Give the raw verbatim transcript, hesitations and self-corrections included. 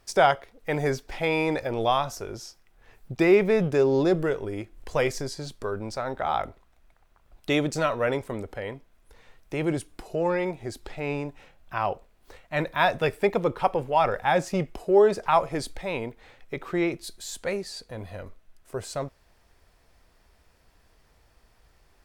Stuck in his pain and losses, David deliberately places his burdens on God. David's not running from the pain. David is pouring his pain out. And at, like, think of a cup of water. As he pours out his pain, it creates space in him for something.